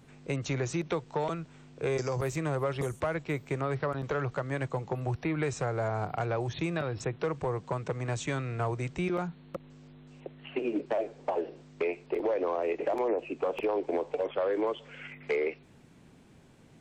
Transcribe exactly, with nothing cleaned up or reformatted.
en Chilecito con eh, los vecinos del barrio del Parque que no dejaban entrar los camiones con combustibles a la, a la usina del sector por contaminación auditiva. Sí, tal cual. Este, bueno, estamos en una situación, como todos sabemos, eh,